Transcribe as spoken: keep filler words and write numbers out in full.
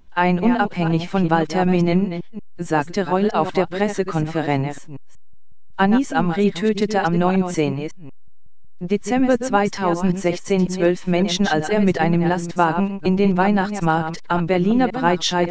Ein unabhängig von Walter Mennen, sagte Reul auf der Pressekonferenz. Anis Amri tötete am neunzehnten Dezember zweitausendsechzehn zwölf Menschen, als er mit einem Lastwagen in den Weihnachtsmarkt am Berliner Breitscheid